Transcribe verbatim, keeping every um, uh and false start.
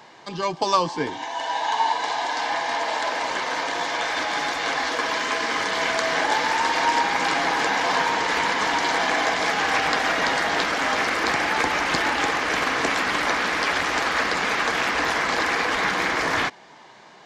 Alejandro Pelosi.